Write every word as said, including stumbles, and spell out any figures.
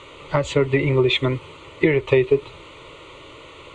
answered the Englishman, irritated.